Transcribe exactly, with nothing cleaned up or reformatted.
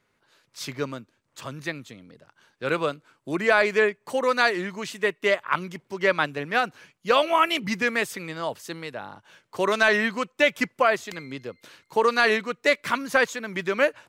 지금은 전쟁 중입니다. 여러분, 우리 아이들 코로나십구 시대 때 안 기쁘게 만들면 영원히 믿음의 승리는 없습니다. 코로나십구 때 기뻐할 수 있는 믿음, 코로나십구 때 감사할 수 있는 믿음을